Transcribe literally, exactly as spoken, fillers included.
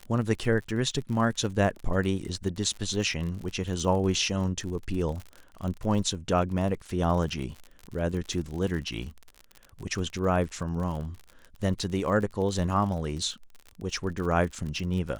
One of the characteristic marks of that party is the disposition which it has always shown to appeal, on points of dogmatic theology, rather to the liturgy, which was derived from Rome, than to the articles and homilies, which were derived from Geneva.